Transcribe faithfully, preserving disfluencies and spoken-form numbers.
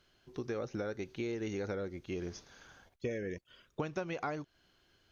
tú te vas a la hora que quieres, llegas a la hora que quieres. Chévere. Cuéntame algo